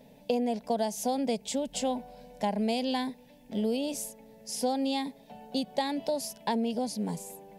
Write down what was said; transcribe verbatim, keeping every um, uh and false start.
en el corazón de Chucho, Carmela, Luis, Sonia y tantos amigos más.